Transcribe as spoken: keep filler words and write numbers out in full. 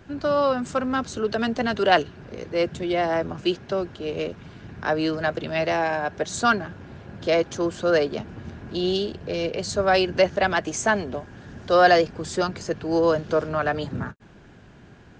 En forma absolutamente natural. De hecho, ya hemos visto que ha habido una primera persona que ha hecho uso de ella y eh, eso va a ir desdramatizando toda la discusión que se tuvo en torno a la misma.